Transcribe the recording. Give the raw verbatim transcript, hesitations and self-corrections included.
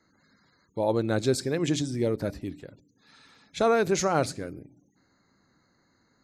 با آب نجس که نمیشه چیز دیگر رو تطهیر کرد. شرایطش رو عرض کردیم.